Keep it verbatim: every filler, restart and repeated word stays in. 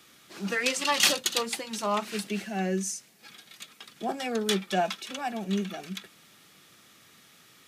The reason I took those things off is because, one, they were ripped up, two, I don't need them.